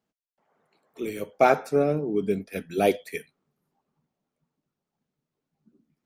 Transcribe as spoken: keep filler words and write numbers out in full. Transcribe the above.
Cleopatra wouldn't have liked him.